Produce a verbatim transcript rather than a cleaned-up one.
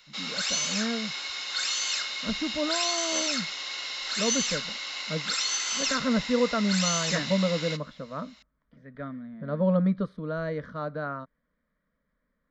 אתה אומר, משהו פה לא, לא בסדר. אז וככה נשאיר אותם עם, כן. עם החומר הזה למחשבה. זה גם... ונעבור למיתוס אולי אחד